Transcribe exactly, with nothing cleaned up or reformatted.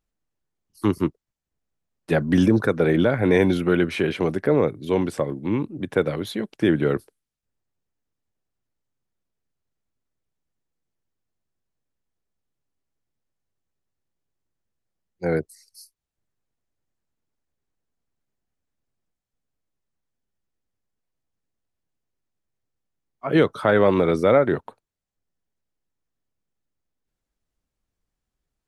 Hı hı. Ya bildiğim kadarıyla hani henüz böyle bir şey yaşamadık ama zombi salgının bir tedavisi yok diye biliyorum. Evet. Ha, yok, hayvanlara zarar yok.